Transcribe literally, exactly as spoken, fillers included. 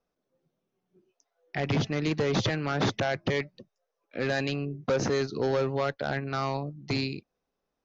Additionally, the Eastern Mass started running buses over what are now the